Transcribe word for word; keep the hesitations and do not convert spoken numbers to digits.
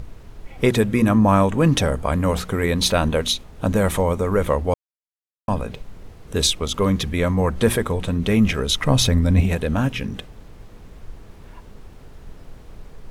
It had been a mild winter by North Korean standards, and therefore the river was solid. This was going to be a more difficult and dangerous crossing than he had imagined.